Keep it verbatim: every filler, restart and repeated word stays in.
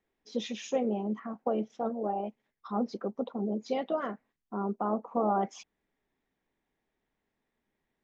其实睡眠它会分为好几个不同的阶段，嗯，包括